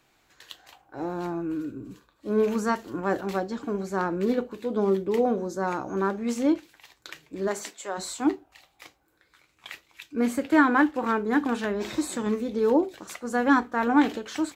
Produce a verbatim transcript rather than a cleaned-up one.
Euh, on, vous a, on, va, on va dire qu'on vous a mis le couteau dans le dos, on, vous a, on a abusé de la situation. Mais c'était un mal pour un bien, comme j'avais écrit sur une vidéo, parce que vous avez un talent et quelque chose